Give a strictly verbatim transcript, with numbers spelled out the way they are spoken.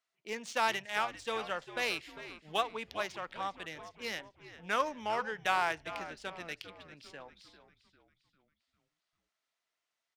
Inside and out, so is our faith, what we place our confidence in. No martyr dies because of something they keep to themselves.